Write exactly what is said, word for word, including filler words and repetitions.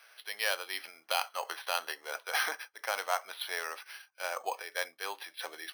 yeah, that even that notwithstanding, the, the, the kind of atmosphere of uh, what they then built in some of these